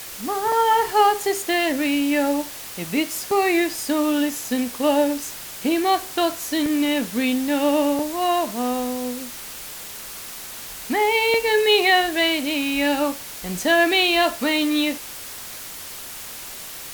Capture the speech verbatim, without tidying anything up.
My heart's a stereo, it beats for you, so listen close. Hear my thoughts in every note. Make me a radio and turn me up when you